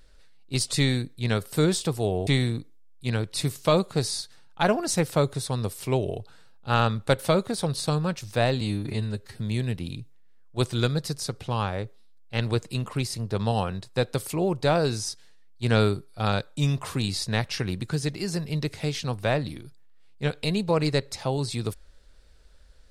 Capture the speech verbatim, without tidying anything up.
is to, you know, first of all, to, you know, to focus, I don't want to say focus on the floor, um, but focus on so much value in the community with limited supply and with increasing demand that the floor does, you know, uh, increase naturally because it is an indication of value. You know, anybody that tells you the